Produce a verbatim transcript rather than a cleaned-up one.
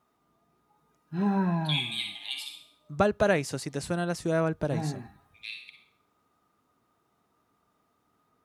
Ah. Valparaíso, si te suena la ciudad de Valparaíso. Ah.